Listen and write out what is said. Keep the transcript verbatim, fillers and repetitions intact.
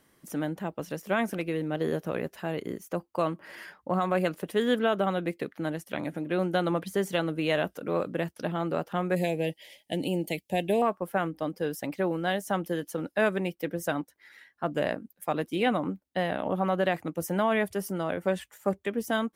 som en tapasrestaurang som ligger vid Mariatorget här i Stockholm. Och han var helt förtvivlad och han har byggt upp den här restaurangen från grunden. De har precis renoverat och då berättade han då att han behöver en intäkt per dag på femton tusen kronor samtidigt som över nittio procent hade fallit igenom. Eh, och han hade räknat på scenario efter scenario. Först fyrtio procent